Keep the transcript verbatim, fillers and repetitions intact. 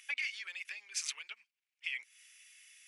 I get you anything, Missus Wyndham? He